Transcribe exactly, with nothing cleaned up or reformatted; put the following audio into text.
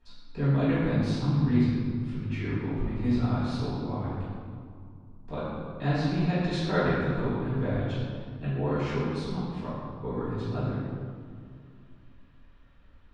There might have been some reason for the Jew opening his eyes so wide, but as he had discarded the coat and badge, and wore a short smock frock over his leather,